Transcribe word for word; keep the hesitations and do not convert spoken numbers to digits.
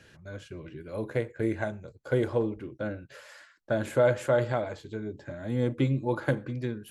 那时我觉得 OK 可以 handle，可以 hold 住，但但摔摔下来是真的疼啊，因为冰我看冰这